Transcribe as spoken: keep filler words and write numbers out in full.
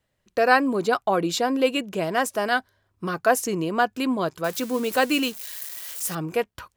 एक्टरान म्हजें ऑडिशन लेगीत घेनासतना म्हाका सिनेमांतली म्हत्वाची भुमिका दिली. सामकें थक्क